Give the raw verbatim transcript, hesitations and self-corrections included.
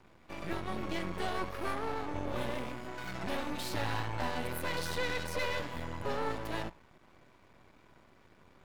容颜都枯萎，留下爱在世间不断。